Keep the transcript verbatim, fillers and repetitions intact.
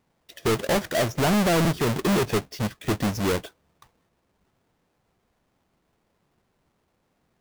wird oft als langweilig und ineffektiv kritisiert.